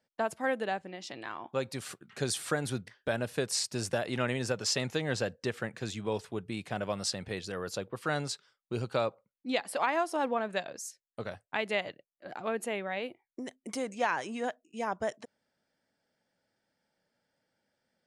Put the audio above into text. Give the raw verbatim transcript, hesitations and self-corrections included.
That's part of the definition now. Like, do because friends with benefits, does that, you know what I mean? Is that the same thing or is that different? Because you both would be kind of on the same page there where it's like, we're friends, we hook up. Yeah. So I also had one of those. Okay. I did. I would say, right? N- did, yeah. you, Yeah, but... Th-